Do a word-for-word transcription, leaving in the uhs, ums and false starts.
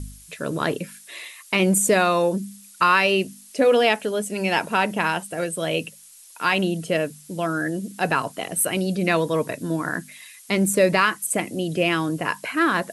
her life. And so I totally, after listening to that podcast, I was like, I need to learn about this. I need to know a little bit more. And so that sent me down that path